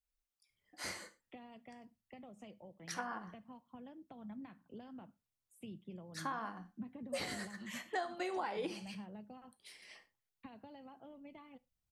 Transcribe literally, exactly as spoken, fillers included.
กระกระกระโดดใส่อกอะไรเงี้ยแต่พอเขาเริ่มโตน้ำหนักเริ่มแบบสี่กิโลมันกระโดดแล้วเริ่มไม่ไหวนะคะแล้วก็ค่ะก็เลยว่าเออไม่ได้